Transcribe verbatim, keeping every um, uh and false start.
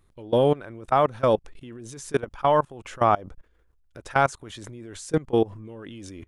Alone and without help, he resisted a powerful tribe, a task which is neither simple nor easy.